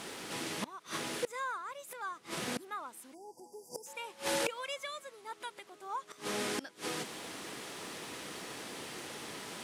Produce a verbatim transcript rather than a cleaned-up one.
あ、じゃあアリスは今はそれを克服して料理上手になったってこと？